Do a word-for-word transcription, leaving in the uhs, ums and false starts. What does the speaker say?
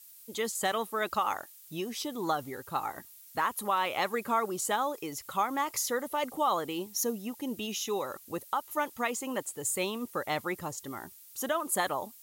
just settle for a car. You should love your car. That's why every car we sell is CarMax certified quality, so you can be sure with upfront pricing that's the same for every customer. So don't settle.